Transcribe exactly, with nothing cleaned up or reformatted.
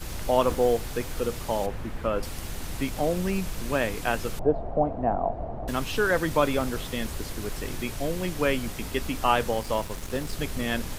audible they could have called, because the only way, as of this point now, and I'm sure everybody understands this to a T, the only way you can get the eyeballs off of Vince McMahon